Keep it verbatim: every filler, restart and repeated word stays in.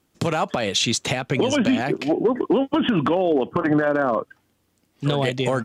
put out by it. She's tapping what his back. He, what, what was his goal of putting that out? No or, idea. Or